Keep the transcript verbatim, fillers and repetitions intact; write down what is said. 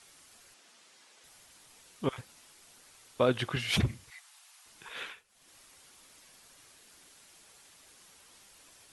Ouais. Bah, du coup, je...